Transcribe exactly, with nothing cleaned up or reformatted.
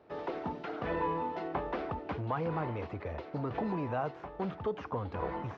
Maia Magnética, uma comunidade onde todos contam.